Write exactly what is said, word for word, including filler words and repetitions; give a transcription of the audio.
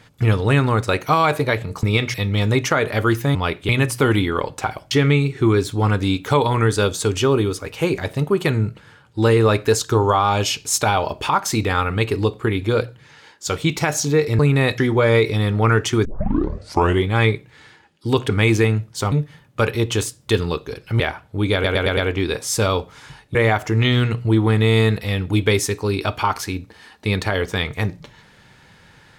You know, the landlord's like, oh, I think I can clean the entrance. And man, they tried everything. Like, I mean, it's thirty-year-old tile. Jimmy, who is one of the co-owners of Sogility, was like, hey, I think we can lay like this garage-style epoxy down and make it look pretty good. So he tested it and cleaned it three-way, and in one or two Friday night, looked amazing. So, but it just didn't look good. I mean, yeah, we got to got to do this. So Friday afternoon, we went in and we basically epoxied the entire thing. And